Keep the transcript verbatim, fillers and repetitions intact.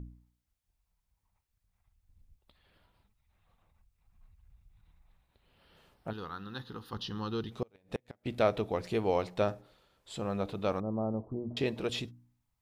Allora, non è che lo faccio in modo ricorrente, è capitato qualche volta, sono andato a dare una mano qui in centro città.